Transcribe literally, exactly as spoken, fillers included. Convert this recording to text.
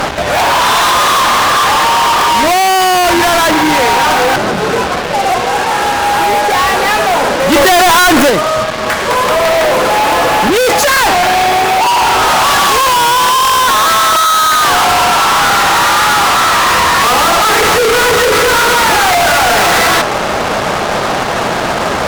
gitere hanze nica